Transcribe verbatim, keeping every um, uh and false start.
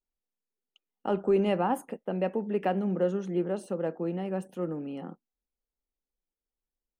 El cuiner basc també ha publicat nombrosos llibres sobre cuina i gastronomia.